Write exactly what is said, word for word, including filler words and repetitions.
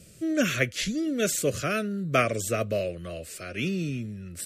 حکیم سخن بر زبان آفرین